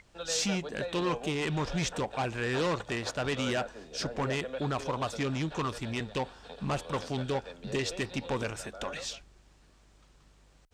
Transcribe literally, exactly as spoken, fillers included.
si todo lo que hemos visto alrededor de esta avería supone una formación y un conocimiento más profundo de este tipo de receptores.